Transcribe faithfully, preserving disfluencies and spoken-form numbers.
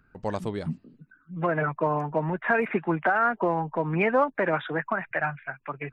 por la Zubia? Bueno, con, con mucha dificultad, con, con miedo, pero a su vez con esperanza, porque